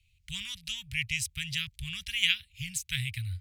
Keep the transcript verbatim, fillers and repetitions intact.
ᱯᱚᱱᱚᱛ ᱫᱚ ᱵᱨᱤᱴᱤᱥ ᱯᱟᱧᱡᱟᱵ ᱯᱚᱱᱚᱛ ᱨᱮᱭᱟᱜ ᱦᱤᱸᱥ ᱛᱟᱦᱮᱸ ᱠᱟᱱᱟ।